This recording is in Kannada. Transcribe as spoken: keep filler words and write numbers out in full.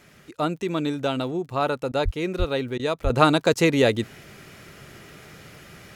ಅಂತಿಮ ನಿಲ್ದಾಣವು ಭಾರತದ ಕೇಂದ್ರ ರೈಲ್ವೆಯ ಪ್ರಧಾನ ಕಚೇರಿಯಾಗಿತ್ತು.